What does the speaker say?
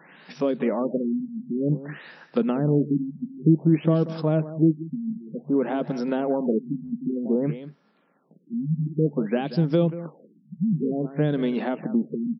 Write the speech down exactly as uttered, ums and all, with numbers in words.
I feel like they are going to use him. The Niners two three sharps last week. We'll see what happens in that one, but it's a game. For Jacksonville, fan, I mean, you have to be